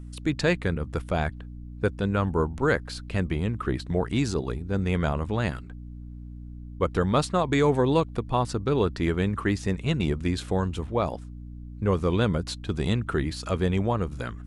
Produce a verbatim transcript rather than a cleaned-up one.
be taken of the fact that the number of bricks can be increased more easily than the amount of land. But there must not be overlooked the possibility of increase in any of these forms of wealth, nor the limits to the increase of any one of them.